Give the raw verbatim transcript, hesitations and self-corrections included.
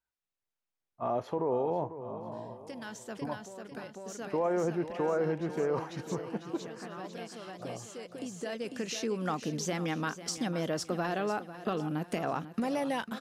아, 서로 아, 좋아요 해주 좋아요 해주세요. I dalje krši u mnogim zemljama. S njom je razgovarala Valona Tela. Malala